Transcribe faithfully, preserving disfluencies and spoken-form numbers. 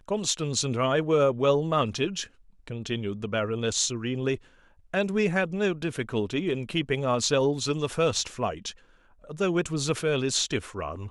Constance and I were well mounted," continued the Baroness serenely, "and we had no difficulty in keeping ourselves in the first flight, though it was a fairly stiff run.